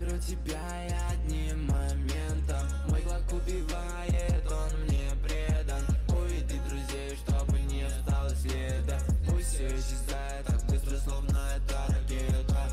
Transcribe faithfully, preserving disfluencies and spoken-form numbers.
Беру тебя я одним моментом. Мой глок убивает, он мне предан. Уведи друзей, чтобы не осталось следа. Пусть все исчезает так быстро, словно это ракета.